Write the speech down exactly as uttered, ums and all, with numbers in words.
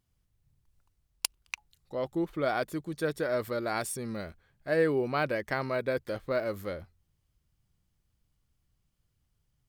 Kɔkuƒ ƒle atikutsetse eve le asime eye wòma ɖeka me ɖe teƒe eve.